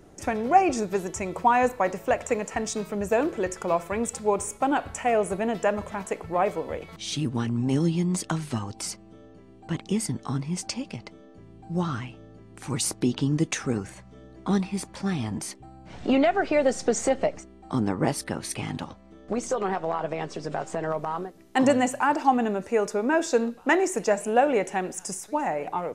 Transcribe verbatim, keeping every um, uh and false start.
To enrage the visiting choirs by deflecting attention from his own political offerings towards spun-up tales of inner democratic rivalry. She won millions of votes, but isn't on his ticket. Why? For speaking the truth on his plans. You never hear the specifics. On the Resco scandal. We still don't have a lot of answers about Senator Obama. And in this ad hominem appeal to emotion, many suggest lowly attempts to sway are